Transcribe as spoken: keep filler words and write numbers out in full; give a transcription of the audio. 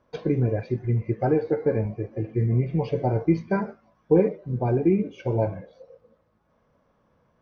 Una de las primeras y principales referentes del feminismo separatista fue Valerie Solanas.